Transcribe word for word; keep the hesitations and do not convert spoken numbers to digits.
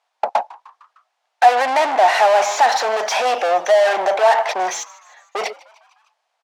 I remember how I sat on the table there in the blackness, with